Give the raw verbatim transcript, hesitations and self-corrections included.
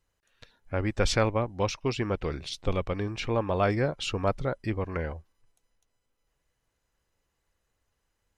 Habita selva, boscos i matolls de la península Malaia, Sumatra i Borneo.